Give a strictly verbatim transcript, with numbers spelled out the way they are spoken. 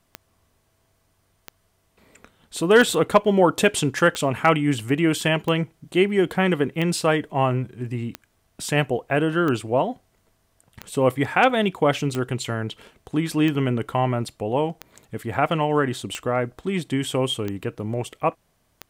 So there's a couple more tips and tricks on how to use video sampling. Gave you a kind of an insight on the sample editor as well. So if you have any questions or concerns, please leave them in the comments below. If you haven't already subscribed, please do so so you get the most up